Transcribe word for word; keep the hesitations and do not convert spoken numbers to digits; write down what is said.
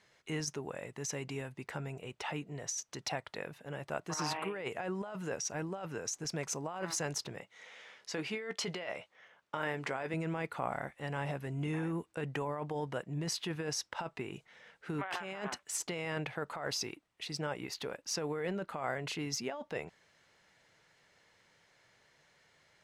is the way, this idea of becoming a tightness detective. And I thought, this right. is great. I love this. I love this. This makes a lot of sense to me. So here today, I am driving in my car, and I have a new, adorable, but mischievous puppy who can't stand her car seat. She's not used to it. So we're in the car, and she's yelping.